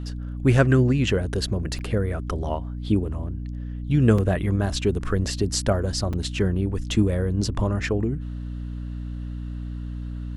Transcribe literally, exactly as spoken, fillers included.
"We have no leisure at this moment to carry out the law," he went on. "You know that your master the prince did start us on this journey with two errands upon our shoulders."